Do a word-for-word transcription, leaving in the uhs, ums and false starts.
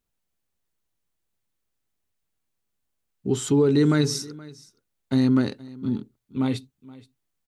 O sul ali, mas é, mais, mais